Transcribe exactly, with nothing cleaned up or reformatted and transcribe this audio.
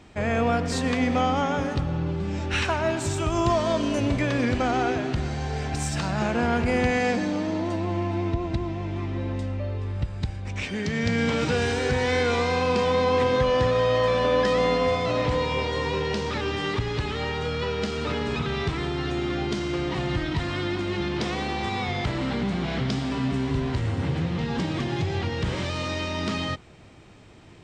해왔지만 할 수 없는 그 말 사랑해요 그대여